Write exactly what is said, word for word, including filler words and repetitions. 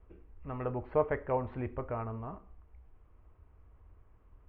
നമ്മുടെ books of അക്കൗണ്ട്സിൽ ഇപ്പോൾ കാണുന്ന